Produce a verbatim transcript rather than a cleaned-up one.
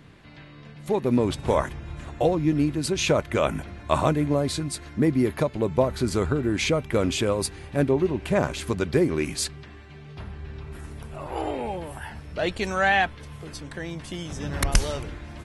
For the most part, all you need is a shotgun, a hunting license, maybe a couple of boxes of Herder's shotgun shells, and a little cash for the dailies. Oh, bacon wrapped. Put some cream cheese in there. I love it.